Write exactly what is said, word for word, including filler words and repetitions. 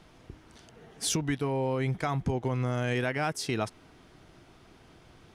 Subito in campo con i ragazzi, la